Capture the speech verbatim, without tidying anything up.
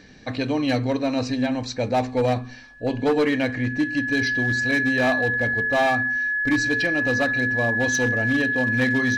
Македонија Гордана Силјановска-Давкова одговори на критиките што уследија откако таа присвечената заклетва во собранието не го